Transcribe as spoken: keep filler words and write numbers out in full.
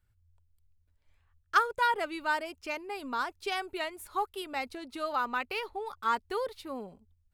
આવતા રવિવારે ચેન્નઈમાં ચેમ્પિયન્સ હોકી મેચો જોવા માટે હું આતુર છું.